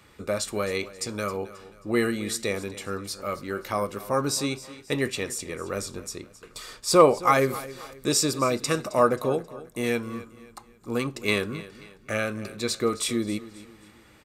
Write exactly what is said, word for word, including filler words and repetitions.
the best way to know where you stand in terms of your College of Pharmacy and your chance to get a residency. So I've this is my tenth article in LinkedIn, and just go to the